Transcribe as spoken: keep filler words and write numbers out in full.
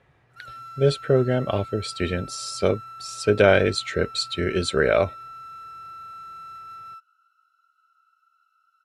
This program offers students subsidized trips to Israel.